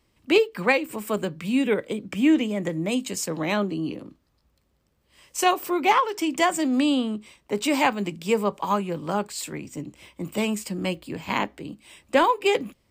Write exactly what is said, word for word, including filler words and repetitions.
Be grateful for the beauty, beauty and the nature surrounding you. So frugality doesn't mean that you're having to give up all your luxuries and, and things to make you happy. Don't get